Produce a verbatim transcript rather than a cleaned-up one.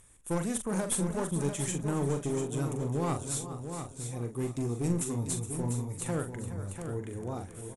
For it is perhaps important that you should know what the old gentleman was. He had a great deal of influence in forming the character of our poor dear wife.